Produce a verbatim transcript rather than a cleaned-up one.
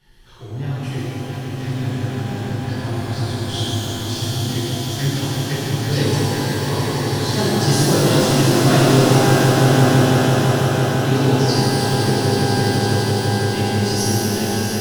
我们要去看看台湾发生什么事，去参考。对，像其实我也要去台湾有，因为我之前说，诶，其实